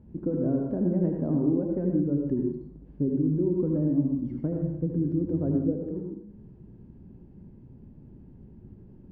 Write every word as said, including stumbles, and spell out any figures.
Iko datang dia kata huwa saya di batu. Fais dodo quand on a un petit frère, fais dodo t'auras du gâteau.